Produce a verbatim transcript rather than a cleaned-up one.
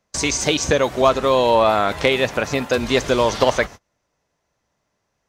seis cero cuatro, uh, Keires presenta en diez de los doce.